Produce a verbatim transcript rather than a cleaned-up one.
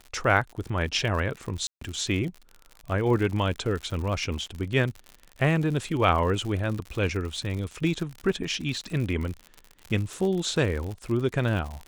track with my chariot from sea to sea. I ordered my Turks and Russians to begin, and in a few hours we had the pleasure of seeing a fleet of British East Indiamen in full sail through the canal.